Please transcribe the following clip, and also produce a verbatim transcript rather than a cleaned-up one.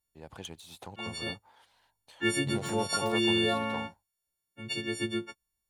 Et après j'avais dix-huit ans quoi, voilà. Ils m'ont fait mon contrat quand j'avais dix-huit ans.